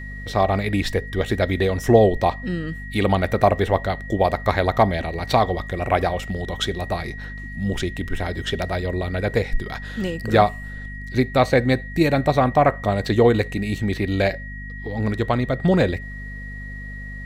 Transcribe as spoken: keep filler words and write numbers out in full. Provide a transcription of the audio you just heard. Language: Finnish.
saadaan edistettyä sitä videon flowta mm. ilman, että tarvitsisi vaikka kuvata kahdella kameralla, että saako vaikka olla rajausmuutoksilla tai musiikkipysäytyksillä tai jollain näitä tehtyä. Niin, ja sitten taas se, että minä tiedän tasan tarkkaan, että se joillekin ihmisille, onko nyt jopa niin päin, että monelle